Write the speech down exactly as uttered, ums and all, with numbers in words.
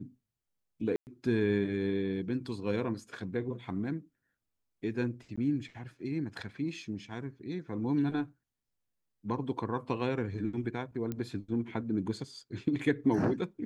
لقيت آه، بنت صغيره مستخبيه جوه الحمام. ايه ده؟ انت مين؟ مش عارف ايه، ما تخافيش، مش عارف ايه. فالمهم انا برضو قررت اغير الهدوم بتاعتي والبس هدوم حد من الجثث اللي كانت موجوده.